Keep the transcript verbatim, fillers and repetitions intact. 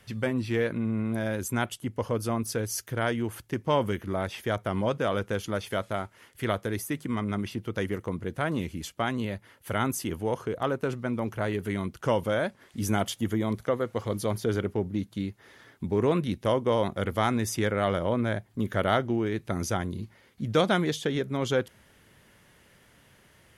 będzie znaczki pochodzące z krajów typowych dla świata mody, ale też dla świata filatelistyki. Mam na myśli tutaj Wielką Brytanię, Hiszpanię, Francję, Włochy, ale też będą kraje wyjątkowe i znaczki wyjątkowe pochodzące z Republiki Burundi, Togo, Rwany, Sierra Leone, Nikaraguy, Tanzanii. I dodam jeszcze jedną rzecz.